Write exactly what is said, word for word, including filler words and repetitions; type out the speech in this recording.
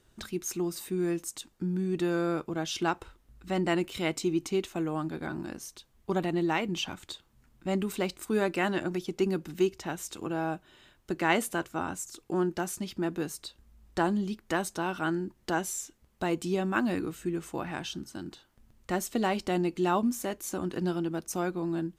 antriebslos fühlst, müde oder schlapp, wenn deine Kreativität verloren gegangen ist oder deine Leidenschaft. Wenn du vielleicht früher gerne irgendwelche Dinge bewegt hast oder begeistert warst und das nicht mehr bist, dann liegt das daran, dass bei dir Mangelgefühle vorherrschend sind. Dass vielleicht deine Glaubenssätze und inneren Überzeugungen